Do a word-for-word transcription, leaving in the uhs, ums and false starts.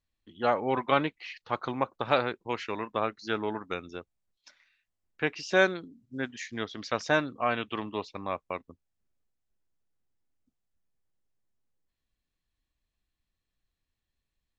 Ya organik takılmak daha hoş olur, daha güzel olur bence. Peki sen ne düşünüyorsun? Mesela sen aynı durumda olsan ne yapardın?